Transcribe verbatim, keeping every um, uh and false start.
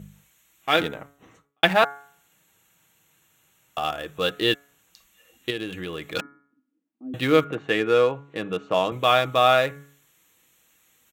I you know. I have I but it it is really good. I do have to say though, in the song By and By,